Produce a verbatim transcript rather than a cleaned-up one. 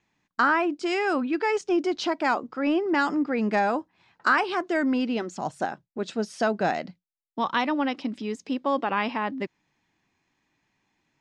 I do. You guys need to check out Green Mountain Gringo. I had their medium salsa, which was so good. Well, I don't want to confuse people, but I had the